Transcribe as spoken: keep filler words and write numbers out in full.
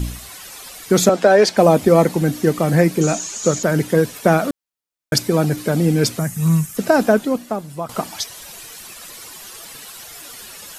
jossa on tämä eskalaatioargumentti, joka on Heikillä, tuota, eli tämä tilannetta ja niin edespäin. Mm. Ja tämä täytyy ottaa vakavasti.